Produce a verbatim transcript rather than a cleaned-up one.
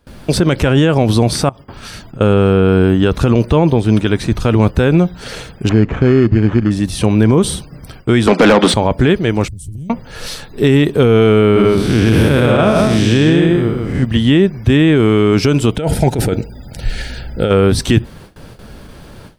J'ai commencé ma carrière en faisant ça. Euh, il y a très longtemps, dans une galaxie très lointaine, j'ai créé et dirigé les éditions Mnemos. Eux, ils n'ont pas l'air de s'en rappeler, mais moi je me souviens. Et euh, j'ai publié des euh, jeunes auteurs francophones. Euh, ce qui est